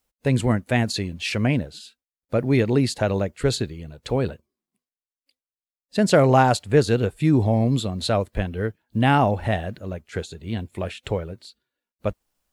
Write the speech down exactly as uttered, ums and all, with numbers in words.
Things weren't fancy in Chemainus, but we at least had electricity and a toilet. Since our last visit, a few homes on South Pender now had electricity and flush toilets, but